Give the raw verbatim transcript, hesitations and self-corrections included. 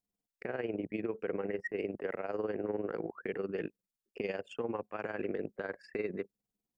Cada individuo permanece enterrado en un agujero del que asoma para alimentarse de